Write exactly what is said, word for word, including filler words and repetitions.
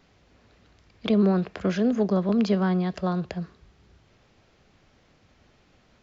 ремонт пружин в угловом диване атланта